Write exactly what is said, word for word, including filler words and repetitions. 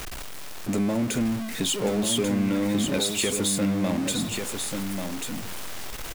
The mountain is also known as Jefferson Mountain. Jefferson Mountain.